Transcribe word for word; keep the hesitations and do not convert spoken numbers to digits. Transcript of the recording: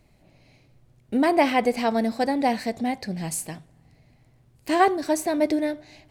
من در حد توان خودم در خدمتتون هستم. فقط میخواستم بدونم